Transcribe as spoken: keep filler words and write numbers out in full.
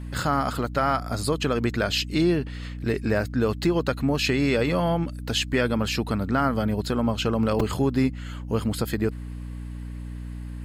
איך ההחלטה הזאת של הריבית להשאיר, להותיר אותה כמו שהיא היום, תשפיע גם על שוק הנדל"ן, ואני רוצה לומר שלום לאורי חודי, עורך מוסף ידיעות.